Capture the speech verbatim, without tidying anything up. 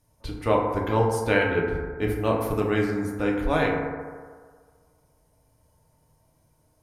to drop the gold standard, if not for the reasons they claim.